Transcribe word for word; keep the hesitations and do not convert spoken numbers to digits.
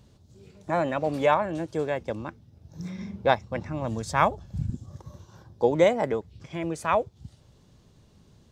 Nó là nở bông gió nên nó chưa ra chùm á. Rồi hoành thân là mười sáu, củ đế là được hai mươi sáu.